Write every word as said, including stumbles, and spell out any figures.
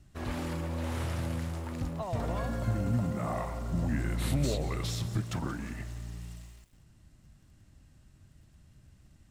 Luna with flawless victory.